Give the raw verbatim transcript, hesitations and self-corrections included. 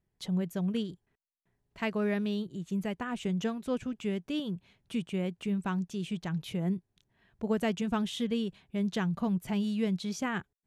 成为总理。泰国人民已经在大选中做出决定，拒绝军方继续掌权。不过在军方势力仍掌控参议院之下，